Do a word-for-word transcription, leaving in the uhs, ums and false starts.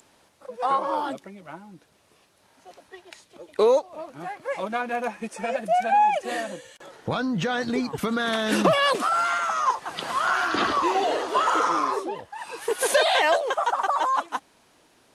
Oh, I'll bring it round. Is that the biggest stick? Oh. Oh, oh. oh no, no, no, turn, turn, turn. One giant leap for man. Phil!